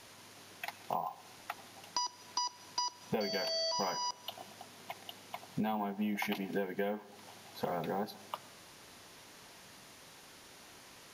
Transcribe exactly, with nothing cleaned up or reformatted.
Ah. There we go. Right. Now my view should be, there we go. Sorry guys.